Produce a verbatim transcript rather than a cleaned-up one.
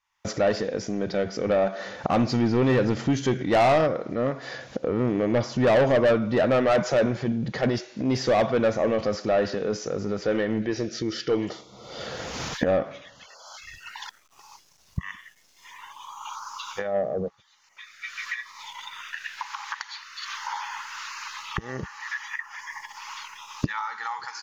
das gleiche essen mittags oder abends sowieso nicht. Also Frühstück, ja, ne, machst du ja auch, aber die anderen Mahlzeiten für, kann ich nicht so ab, wenn das auch noch das gleiche ist. Also das wäre mir irgendwie ein bisschen zu stumpf. Ja. Ja, aber. Ja, genau, kannst